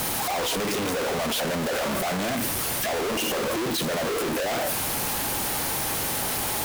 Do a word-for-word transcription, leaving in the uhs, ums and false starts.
als mítings de començament de campanya, alguns partits van aprofitar